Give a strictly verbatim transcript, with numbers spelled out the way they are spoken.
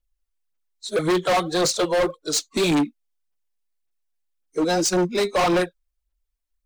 So if we talk just about the speed, you can simply call it